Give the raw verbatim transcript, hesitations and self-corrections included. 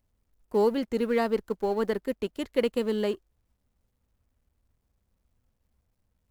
கோவில் திருவிழாவிற்கு போவதற்கு டிக்கெட் கிடைக்கவில்லை.